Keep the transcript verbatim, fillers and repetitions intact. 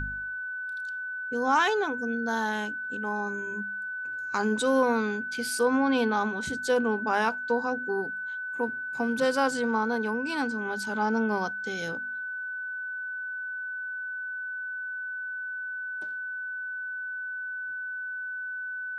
유아이는 근데 이런 안 좋은 뒷소문이나 뭐 실제로 마약도 하고 그런 범죄자지만은 연기는 정말 잘하는 것 같아요.